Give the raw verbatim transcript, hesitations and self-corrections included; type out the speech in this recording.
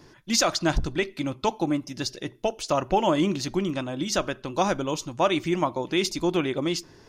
Lisaks nähtub lekkinud dokumentidest, et popstar Bono ja Inglise kuninganna Elizabeth on kahe peale ostnud varifirma kaudu Eesti koduliiga meist